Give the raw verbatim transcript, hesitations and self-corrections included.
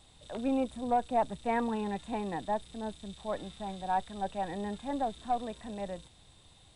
we need to look at the family entertainment. That's the most important thing that I can look at, and Nintendo's totally committed